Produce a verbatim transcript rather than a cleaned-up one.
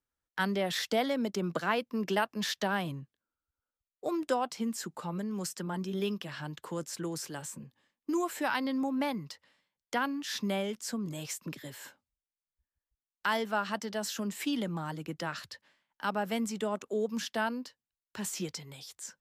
an der Stelle mit dem breiten, glatten Stein. Um dorthin zu kommen, musste man die linke Hand kurz loslassen, nur für einen Moment, dann schnell zum nächsten Griff. Alva hatte das schon viele Male gedacht, aber wenn sie dort oben stand, passierte nichts.